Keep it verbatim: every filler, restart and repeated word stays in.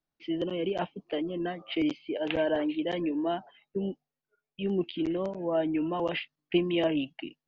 Amasezerano yari afitanye na Chelsea azarangira nyuma y'umukino wa nyuma wa Premier League